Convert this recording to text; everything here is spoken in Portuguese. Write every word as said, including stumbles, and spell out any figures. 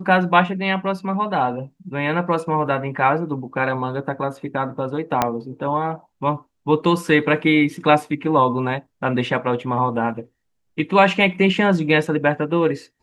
caso, basta ganhar a próxima rodada. Ganhando a próxima rodada em casa, do Bucaramanga está classificado para as oitavas. Então, ah, vou, vou torcer para que se classifique logo, né? Para não deixar para a última rodada. E tu acha quem é que tem chance de ganhar essa Libertadores?